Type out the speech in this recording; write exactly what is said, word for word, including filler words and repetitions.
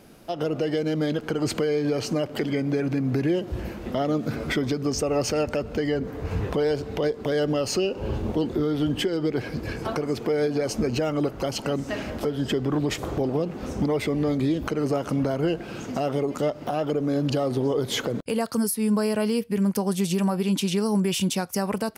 Акырда мени кыргыз поэзиясына алып келгендердин бири, анын ошо Жылдыздарга саякат деген поэмасы бул өзүнчө бир кыргыз поэзиясында жаңылык ачкан өзүнчө бир урулуш болгон. Мына ошондон кийин кыргыз акындары агырга агыр менен жазууга өтүшкөн. Эл акыны Сүйүнбай Эралиев бир миң тогуз жүз жыйырма биринчи жылы он бешинчи октябрда